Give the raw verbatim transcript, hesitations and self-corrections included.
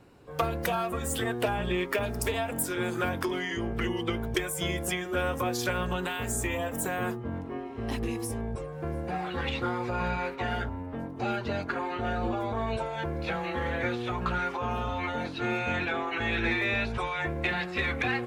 Пока вы слетали, как перцы, наглый ублюдок без единого шрама на сердце. У ночного огня, под огромной луной, темный лес укрывал на зеленой листвой. Я тебя